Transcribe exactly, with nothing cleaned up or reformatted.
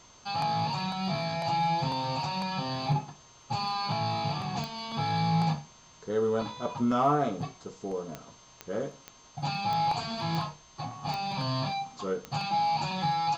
Okay, we went up nine to four now. Okay? Sorry.